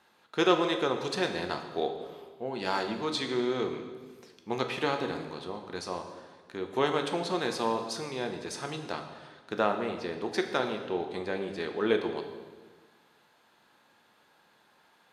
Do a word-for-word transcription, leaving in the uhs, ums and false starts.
그러다 보니까는 부채 내놨고 어 야 이거 지금 뭔가 필요하다라는 거죠. 그래서 그 구월 말 총선에서 승리한 이제 삼 인당, 그 다음에 이제 녹색당이 또 굉장히 이제 원래도 뭐